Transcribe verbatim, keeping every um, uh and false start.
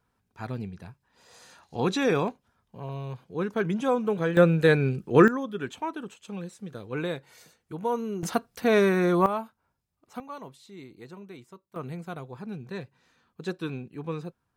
발언입니다. 어제요. 어, 오일팔 민주화운동 관련된 원로들을 청와대로 초청을 했습니다. 원래 이번 사태와 상관없이 예정돼 있었던 행사라고 하는데 어쨌든 이번 사,